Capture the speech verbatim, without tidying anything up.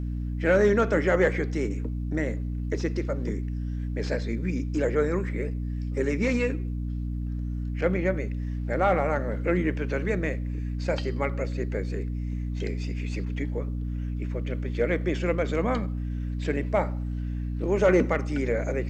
J'en ai une autre que j'avais achetée, mais elle s'était fendue. Mais ça, c'est lui, il a jamais rouché. Elle est vieille. Jamais, jamais. Mais là, la langue, là, il est peut-être bien, mais ça, c'est mal placé. C'est foutu, quoi. Il faut un petit arrêt. Mais seulement, seulement, ce n'est pas. Vous allez partir avec